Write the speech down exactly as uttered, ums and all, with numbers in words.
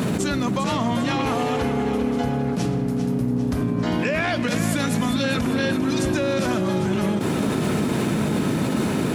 in the barnyard. Ever since my little red rooster